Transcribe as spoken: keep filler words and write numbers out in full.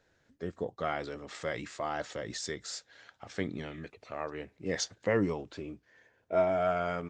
They've got guys over thirty-five, thirty-six. I think, you know, Mkhitaryan. Yes, very old team. Um,